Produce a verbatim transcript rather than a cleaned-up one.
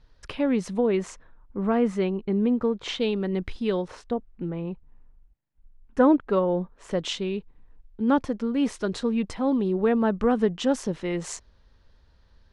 Carrie's voice, rising in mingled shame and appeal, stopped me. "Don't go," said she. "Not at least until you tell me where my brother Joseph is."